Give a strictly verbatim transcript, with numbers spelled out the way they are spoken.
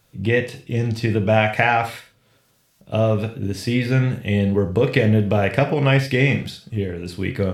get into the back half of the season, and we're bookended by a couple nice games here this week.